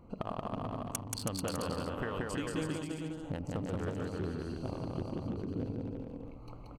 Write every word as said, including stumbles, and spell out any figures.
Uh, some that are fairly cheap, and some that are